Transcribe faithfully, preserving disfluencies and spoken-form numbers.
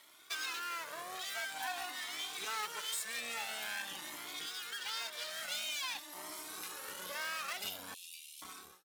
يا ابو حسين.